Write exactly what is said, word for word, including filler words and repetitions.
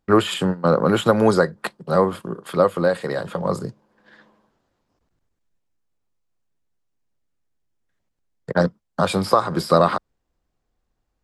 ملوش ملوش نموذج في الأول في الأول في الآخر، يعني فاهم قصدي؟ يعني عشان صاحبي الصراحة.